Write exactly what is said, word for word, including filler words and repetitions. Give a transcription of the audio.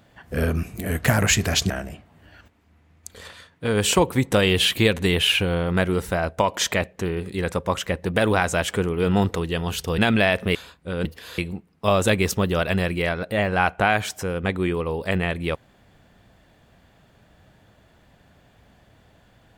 károsítást nyelni. Sok vita és kérdés merül fel Paks kettő, illetve a Paks kettő beruházás körül. Ön mondta ugye most, hogy nem lehet még az egész magyar energiaellátást megújuló energia